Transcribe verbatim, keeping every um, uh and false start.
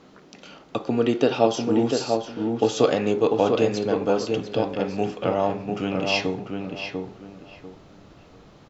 Accommodated house rules also enable audience members to talk and move around during the show.